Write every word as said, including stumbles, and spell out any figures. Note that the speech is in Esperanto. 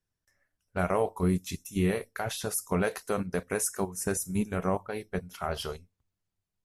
La rokoj ĉi tie kaŝas kolekton de preskaŭ ses mil rokaj pentraĵoj.